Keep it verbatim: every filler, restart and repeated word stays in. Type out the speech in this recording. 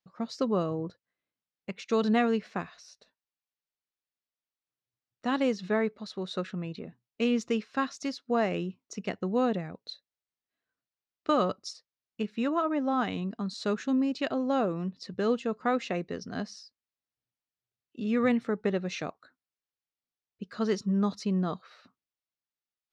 across the world extraordinarily fast. That is very possible with social media. It is the fastest way to get the word out. But if you are relying on social media alone to build your crochet business, you're in for a bit of a shock because it's not enough.